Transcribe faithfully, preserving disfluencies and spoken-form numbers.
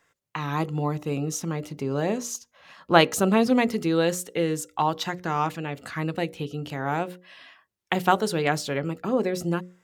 add more things to my to-do list. Like sometimes when my to-do list is all checked off and I've kind of like taken care of, I felt this way yesterday. I'm like, oh, there's nothing